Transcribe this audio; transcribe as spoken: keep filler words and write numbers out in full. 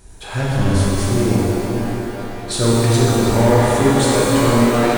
Heavens before, so is it all fruits that turn light